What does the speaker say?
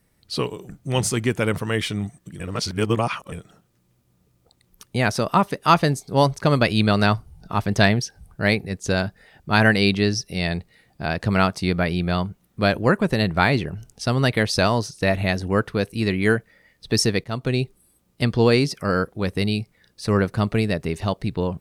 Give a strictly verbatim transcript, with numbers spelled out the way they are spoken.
So once they get that information, you know, the message. Yeah. So often, often, well, it's coming by email now. Oftentimes, right? It's uh, modern ages and uh, coming out to you by email. But work with an advisor, someone like ourselves that has worked with either your specific company employees or with any sort of company that they've helped people